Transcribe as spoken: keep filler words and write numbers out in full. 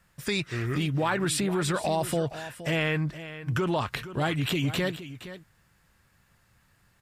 The, mm-hmm. the wide receivers, the wide receivers are, awful, are awful, and, and good luck, good right? Luck, you can't, you right? can't, you can't